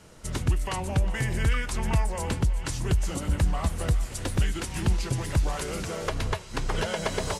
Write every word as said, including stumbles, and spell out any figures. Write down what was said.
If I won't be here tomorrow, it's written in my fate. May the future bring a brighter day.